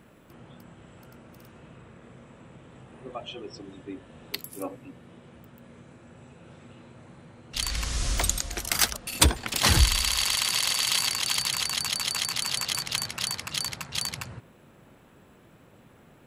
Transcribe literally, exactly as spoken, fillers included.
Zobaczymy, co mi wyjdzie zrobi.